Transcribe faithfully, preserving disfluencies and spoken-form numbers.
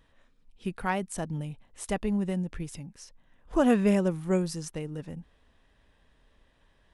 he cried suddenly, stepping within the precincts. "What a vale of roses they live in!"